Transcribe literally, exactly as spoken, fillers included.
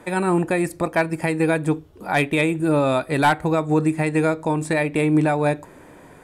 ना उनका इस प्रकार दिखाई देगा। जो आई टी आई अलॉट होगा वो दिखाई देगा, कौन से आई टी आई मिला हुआ है।